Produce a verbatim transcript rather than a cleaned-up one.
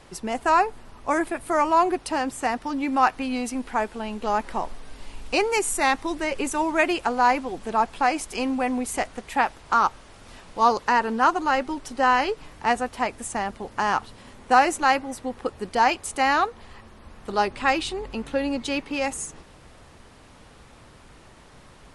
use metho, or if it, for a longer term sample you might be using propylene glycol. In this sample there is already a label that I placed in when we set the trap up. Well, I'll add another label today as I take the sample out. Those labels will put the dates down, the location, including a G P S